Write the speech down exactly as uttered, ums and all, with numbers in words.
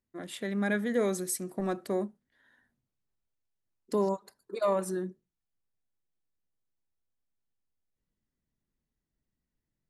Eu acho ele maravilhoso, assim, como ator. Tô, tô curiosa.